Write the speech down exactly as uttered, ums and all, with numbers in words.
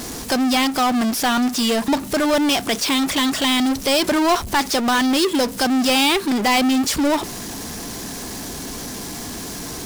កំយ៉ាក៏មិនសមជាមុខព្រួនអ្នកប្រឆាំងខ្លាំងក្លានោះទេព្រោះបច្ចុប្បន្ននេះលោកកំយ៉ាមិនដែលមានឈ្មោះ